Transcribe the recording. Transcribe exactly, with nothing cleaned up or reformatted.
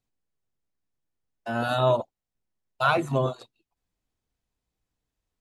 Não, mais longe.